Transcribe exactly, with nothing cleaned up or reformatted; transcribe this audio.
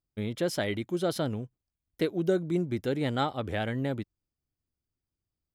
न्हंयेच्या सायडीकूच आसा न्हूं, तें उदक बीन भितर येना अभयारण्या भितर